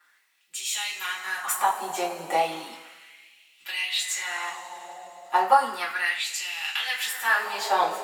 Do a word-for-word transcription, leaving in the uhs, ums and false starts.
Dzisiaj mamy ostatni dzień daily. Wreszcie. Albo i nie wreszcie, ale przez cały miesiąc.